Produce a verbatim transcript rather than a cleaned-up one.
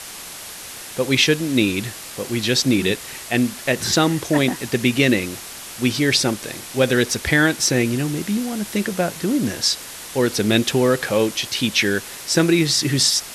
but we shouldn't need, but we just need it. And at some point at the beginning, we hear something, whether it's a parent saying, you know, maybe you want to think about doing this, or it's a mentor, a coach, a teacher, somebody who's, who's